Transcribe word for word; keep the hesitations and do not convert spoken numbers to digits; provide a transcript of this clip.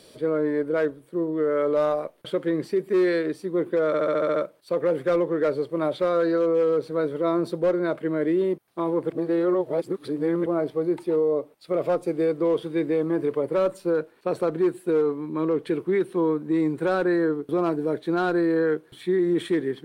Celui drive-thru la Shopping City, sigur că s-au clarificat lucruri, ca să spun așa, el se va desfășura în subordinea primăriei. Am avut permis de euro, să-i dăm la dispoziție o suprafață de două sute de metri pătrați. S-a stabilit, mă rog, circuitul de intrare, zona de vaccinare și ieșire.